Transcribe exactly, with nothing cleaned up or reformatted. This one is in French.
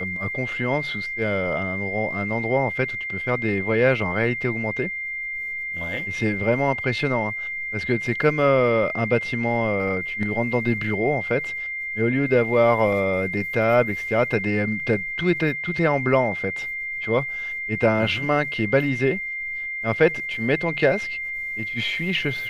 comme à Confluence où c'est euh, un endroit, un endroit en fait où tu peux faire des voyages en réalité augmentée. Ouais. Et c'est vraiment impressionnant, hein. Parce que c'est comme euh, un bâtiment, euh, tu rentres dans des bureaux en fait, mais au lieu d'avoir euh, des tables, et cetera, t'as des, t'as- tout est, tout est en blanc en fait, tu vois. Et t'as un Mhm. chemin qui est balisé. Et en fait, tu mets ton casque et tu suis che-